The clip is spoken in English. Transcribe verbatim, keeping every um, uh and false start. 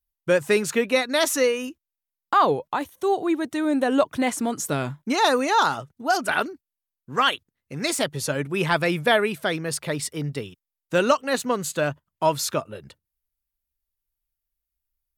But things could get Nessie. Oh, I thought we were doing the Loch Ness Monster. Yeah, we are. Well done. Right, in this episode we have a very famous case indeed. The Loch Ness Monster of Scotland.